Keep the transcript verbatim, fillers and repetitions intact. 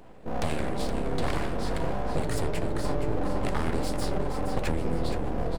Eccentrics, artists, dreamers,